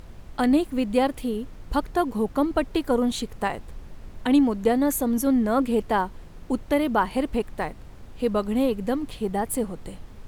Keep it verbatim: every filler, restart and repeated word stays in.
अनेक विद्यार्थी फक्त घोकंपट्टी करून शिकतायत आणि मुद्द्यांना समजून न घेता उत्तरे बाहेर फेकतायत हे बघणे एकदम खेदाचे होते.